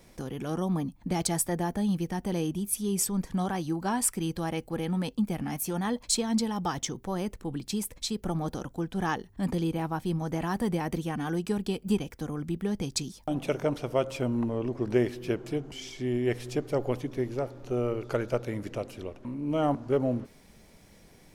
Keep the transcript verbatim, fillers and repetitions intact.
scriitorilor români. De această dată, invitatele ediției sunt Nora Iuga, scriitoare cu renume internațional, și Angela Baciu, poet, publicist și promotor cultural. Întâlnirea va fi moderată de Adriana lui Gheorghe, directorul bibliotecii. Încercăm să facem lucruri de excepție și excepția constituie exact calitatea invitațiilor. Noi avem un